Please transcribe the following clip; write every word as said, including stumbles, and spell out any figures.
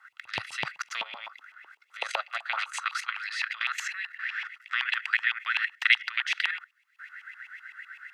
для тех, кто внезапно окажется в сложной ситуации, нам необходимо понять три точки.